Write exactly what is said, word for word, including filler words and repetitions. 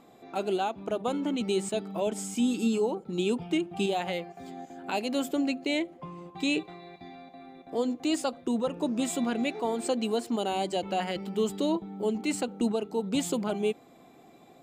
अगला प्रबंध निदेशक और सीईओ नियुक्त किया है। आगे दोस्तों हम देखते हैं कि उनतीस अक्टूबर को विश्व भर में कौन सा दिवस मनाया जाता है। तो दोस्तों उनतीस अक्टूबर को विश्व भर में